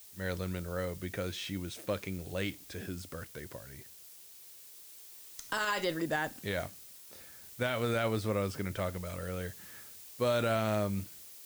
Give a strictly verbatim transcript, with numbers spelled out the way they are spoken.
Marilyn Monroe because she was fucking late to his birthday party. I did read that. Yeah. That was that was what I was going to talk about earlier. But um